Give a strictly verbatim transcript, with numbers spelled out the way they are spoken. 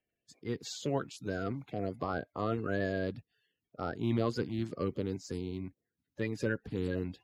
it sorts them kind of by unread, uh, emails that you've opened and seen, things that are pinned,